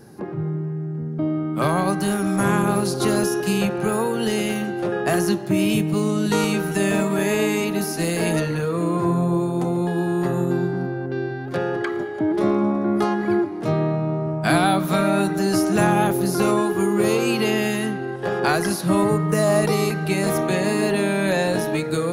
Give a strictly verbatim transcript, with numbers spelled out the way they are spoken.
All the miles just keep rolling as the people leave their way to say hello. I've heard this life is overrated. I just hope that it gets better as we go.